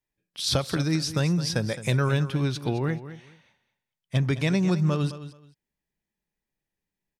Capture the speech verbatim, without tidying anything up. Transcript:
suffer these things and enter into his glory? And beginning with Moses,